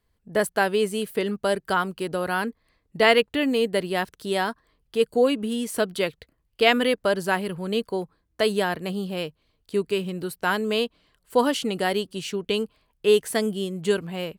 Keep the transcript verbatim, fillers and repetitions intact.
دستاویزی فلم پر کام کے دوران، ڈائریکٹر نے دریافت کیا کہ کوئی بھی سبجیکٹ کیمرے پر ظاہر ہونے کو تیار نہیں ہے کیونکہ ہندوستان میں فحش نگاری کی شوٹنگ ایک سنگین جرم ہے۔